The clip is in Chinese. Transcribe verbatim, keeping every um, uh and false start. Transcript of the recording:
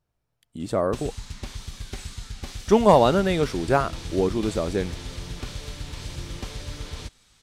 一笑而过。中考完的那个暑假，我住的小县